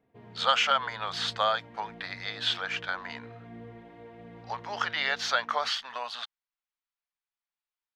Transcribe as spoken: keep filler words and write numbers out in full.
sascha-stark.de slash Termin und buche dir jetzt ein kostenloses